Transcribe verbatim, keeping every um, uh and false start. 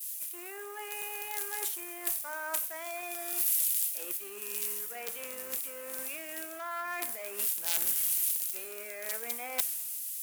To in the ship of faith, a do, a do to you, Lord, there's none fear in it.